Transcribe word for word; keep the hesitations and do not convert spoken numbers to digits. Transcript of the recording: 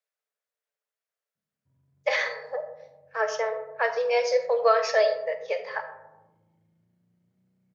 好像好像应该是风光摄影的天堂。